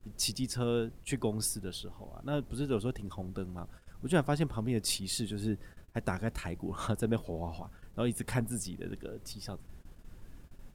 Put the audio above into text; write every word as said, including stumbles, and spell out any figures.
骑机车去公司的时候啊，那不是有时候停红灯吗？我居然发现旁边的骑士就是还打开台股，然后在那边滑滑滑，然后一直看自己的这个绩效。